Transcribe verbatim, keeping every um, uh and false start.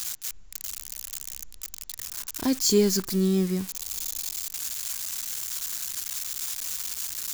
отец в гневе.